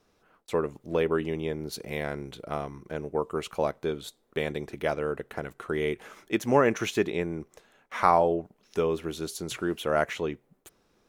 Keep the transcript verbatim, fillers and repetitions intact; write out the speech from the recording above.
sort of labor unions and um, and workers collectives banding together to kind of create. It's more interested in how those resistance groups are actually